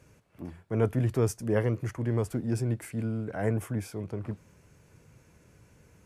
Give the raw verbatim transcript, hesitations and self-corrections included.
Mhm. Weil natürlich, du hast während dem Studium hast du irrsinnig viel Einflüsse und dann gibt